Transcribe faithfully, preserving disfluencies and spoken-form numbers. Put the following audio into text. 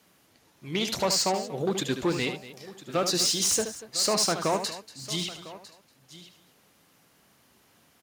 mille trois cents route de Poney, vingt-six, cent cinquante Die.